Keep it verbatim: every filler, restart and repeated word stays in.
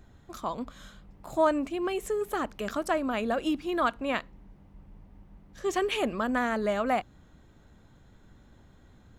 ของคนที่ไม่ซื่อสัตย์แกเข้าใจไหมแล้วอีพี่น็อตเนี่ยคือฉันเห็นมานานแล้วแหละ